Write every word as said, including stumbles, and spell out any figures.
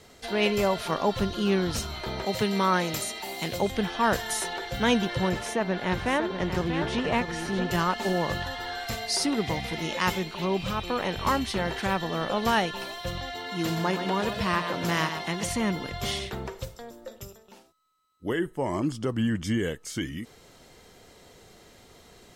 Radio for open ears, open minds, and open hearts. ninety point seven F M and W G X C dot org. Suitable for the avid globe hopper and armchair traveler alike. You might want to pack a mat and a sandwich. Wave Farms, W G X C.